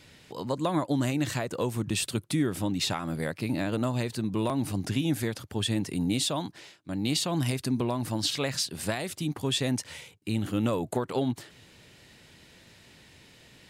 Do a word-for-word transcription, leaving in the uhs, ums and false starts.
Wat langer onenigheid over de structuur van die samenwerking. Renault heeft een belang van drieënveertig procent in Nissan. Maar Nissan heeft een belang van slechts vijftien procent in Renault. Kortom,